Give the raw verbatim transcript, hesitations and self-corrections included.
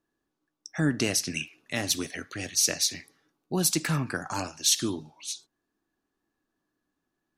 Her destiny, as with her predecessor, was to conquer all of the schools.